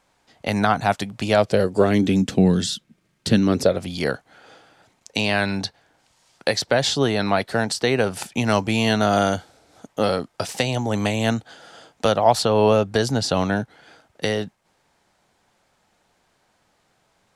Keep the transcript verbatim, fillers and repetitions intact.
and not have to be out there grinding tours ten months out of a year. And especially in my current state of, you know, being a, a, a family man, but also a business owner, it,